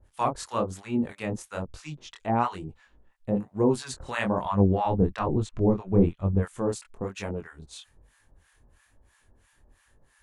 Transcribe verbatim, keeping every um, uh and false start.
Foxgloves lean against the pleached alley, and roses clamber on a wall that doubtless bore the weight of their first progenitors.